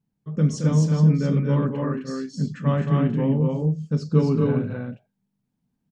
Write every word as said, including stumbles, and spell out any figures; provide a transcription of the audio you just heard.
themselves in their laboratories and try to evolve as Goa'uld had.